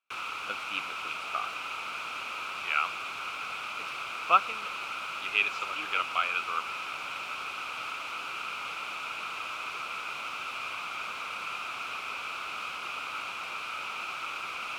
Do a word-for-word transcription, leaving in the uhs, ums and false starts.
of Steve McQueen's cock. Yeah. It's fucking... You hate it so much you're gonna buy it as a...